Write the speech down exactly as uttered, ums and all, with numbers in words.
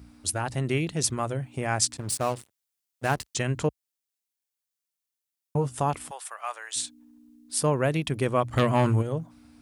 Was that indeed his mother, he asked himself, that gentle, so thoughtful for others, so ready to give up her own will?